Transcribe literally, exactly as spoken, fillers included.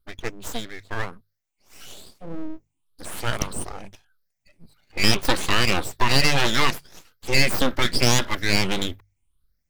We couldn't see before. The shadow side. Lots of shadows. But anyway, guys, please super chat if you have any